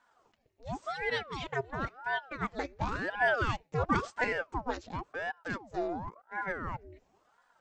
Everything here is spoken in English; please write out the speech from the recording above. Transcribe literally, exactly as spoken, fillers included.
You see what I mean? I'm not burned out like that. I like, don't I stand for what you've been through.